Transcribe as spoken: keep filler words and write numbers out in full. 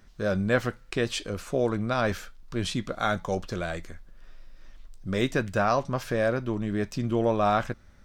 ja, never catch a falling knife principe aankoop te lijken. De Meta daalt maar verder door nu weer tien dollar lager